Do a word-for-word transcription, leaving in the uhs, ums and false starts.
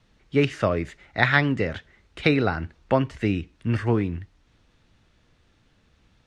Ieithoedd, Ehangdir, Ceilan, Bontddu, Nhrwyn.